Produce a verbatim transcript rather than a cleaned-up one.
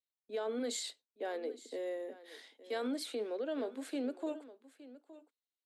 yanlış yani, eee, yanlış film olur ama bu filmi korku